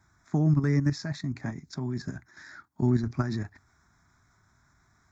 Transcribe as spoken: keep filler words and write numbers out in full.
formally in this session, Kate. It's always a always a pleasure.